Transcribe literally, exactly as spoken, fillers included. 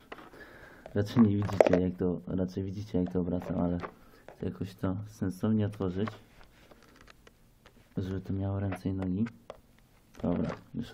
Raczej nie widzicie jak to, raczej widzicie jak to obracam, ale jakoś to sensownie otworzyć, żeby to miało ręce i nogi. Dobra, już